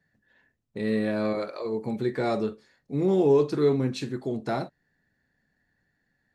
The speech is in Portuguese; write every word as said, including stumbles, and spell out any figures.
É algo complicado. Um ou outro eu mantive contato,